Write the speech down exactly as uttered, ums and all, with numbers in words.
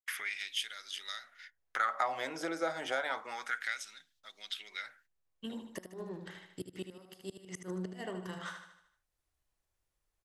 foi retirado de lá, para ao menos eles arranjarem alguma outra casa, né? Algum outro lugar. Então, e pior que eles não deram, tá?